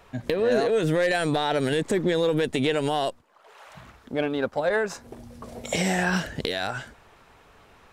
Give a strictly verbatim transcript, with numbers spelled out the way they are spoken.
It was yep. it was right on bottom, and it took me a little bit to get him up. I'm gonna need a pliers? Yeah, yeah.